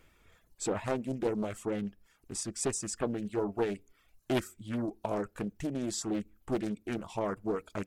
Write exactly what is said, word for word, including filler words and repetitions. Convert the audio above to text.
So hang in there, my friend. The success is coming your way if you are continuously putting in hard work. I